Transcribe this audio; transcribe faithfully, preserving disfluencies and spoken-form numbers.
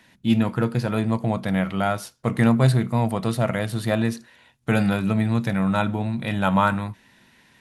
Y no creo que sea lo mismo como tenerlas, porque uno puede subir como fotos a redes sociales, pero no es lo mismo tener un álbum en la mano